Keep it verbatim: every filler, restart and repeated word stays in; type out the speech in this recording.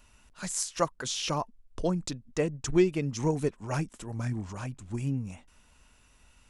I struck a sharp-pointed dead twig and drove it right through my right wing.